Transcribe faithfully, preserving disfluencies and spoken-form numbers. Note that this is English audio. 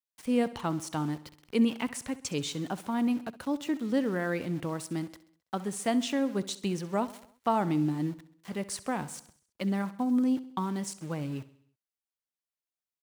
Thea pounced on it, in the expectation of finding a cultured literary endorsement of the censure which these rough farming men had expressed in their homely, honest way.